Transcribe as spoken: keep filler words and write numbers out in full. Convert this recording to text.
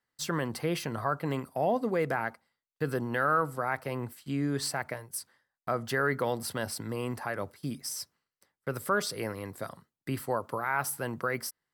instrumentation harkening all the way back to the nerve-wracking few seconds of Jerry Goldsmith's main title piece for the first Alien film, before brass then breaks